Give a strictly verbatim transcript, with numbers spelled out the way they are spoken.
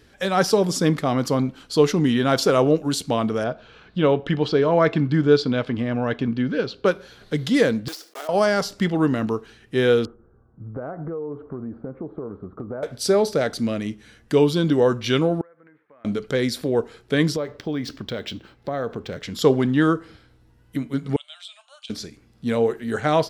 And I saw the same comments on social media, and I've said I won't respond to that. You know, people say, oh, I can do this in Effingham, or I can do this. But again, just all I ask people to remember is that goes for the essential services, because that sales tax money goes into our general revenue fund that pays for things like police protection, fire protection. So when you're, when there's an emergency, you know, your house,